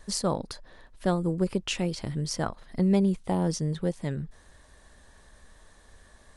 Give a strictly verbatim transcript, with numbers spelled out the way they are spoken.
assault fell the wicked traitor himself, and many thousands with him.